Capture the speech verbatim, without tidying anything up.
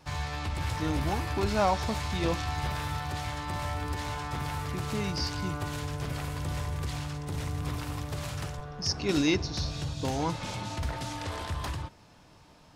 Tem alguma coisa alfa aqui, ó. O que, que é isso aqui? Esqueletos. Toma.